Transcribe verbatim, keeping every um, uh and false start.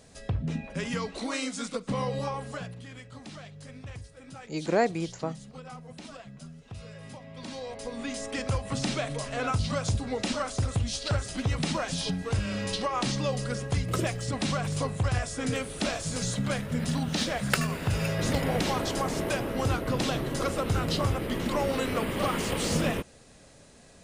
Игра битва. Police get no respect, and I dress to impress, cause we stress being fresh. Drive slow, cause detects arrest, harass and infest, inspect and do checks. So I watch my step when I collect, cause I'm not trying to be thrown in the box of set.